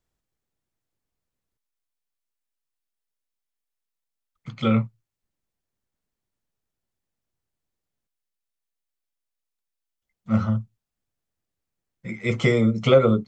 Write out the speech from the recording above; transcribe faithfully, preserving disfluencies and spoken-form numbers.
Claro. Ajá. Es que, claro,